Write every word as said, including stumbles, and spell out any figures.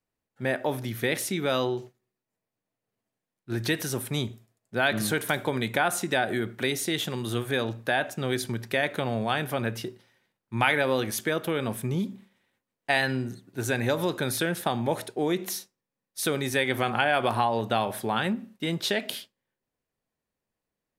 met of die versie wel legit is of niet. Dat is eigenlijk mm. een soort van communicatie dat je PlayStation om zoveel tijd nog eens moet kijken online van het ge- mag dat wel gespeeld worden of niet. En er zijn heel veel concerns van mocht ooit Sony zeggen van ah ja, we halen dat offline, die in check.